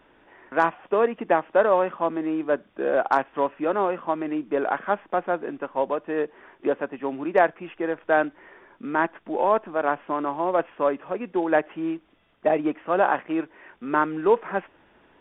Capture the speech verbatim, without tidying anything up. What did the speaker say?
رفتاری که دفتر آقای خامنه‌ای و اطرافیان آقای خامنه‌ای بالاخص پس از انتخابات ریاست جمهوری در پیش گرفتند، مطبوعات و رسانه‌ها و سایت‌های دولتی در یک سال اخیر مملو هست